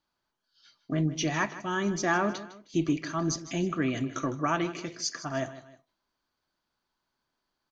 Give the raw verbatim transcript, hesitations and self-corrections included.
When Jack finds out, he becomes angry and karate kicks Kyle.